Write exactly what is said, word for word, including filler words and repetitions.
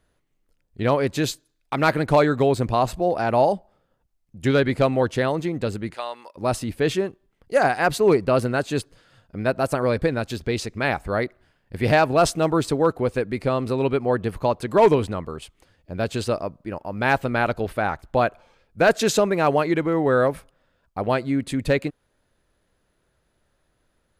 You know, it just, I'm not going to call your goals impossible at all. Do they become more challenging? Does it become less efficient? Yeah, absolutely it does. And that's just, I mean, that, that's not really opinion. That's just basic math, right? If you have less numbers to work with, it becomes a little bit more difficult to grow those numbers. And that's just a, a you know, a mathematical fact. But that's just something I want you to be aware of. I want you to take in